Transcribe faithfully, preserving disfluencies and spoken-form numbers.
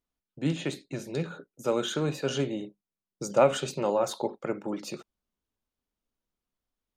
Більшість із них залишилися живі, здавшись на ласку прибульців.